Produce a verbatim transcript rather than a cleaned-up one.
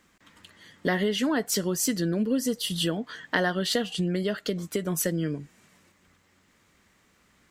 La région attire aussi de nombreux étudiants à la recherche d'une meilleure qualité d'enseignement.